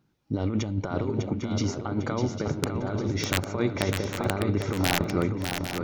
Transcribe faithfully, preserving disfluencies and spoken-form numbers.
La loĝantaro okupiĝis ankaŭ per bredado de ŝafoj kaj per farado de fromaĝoj.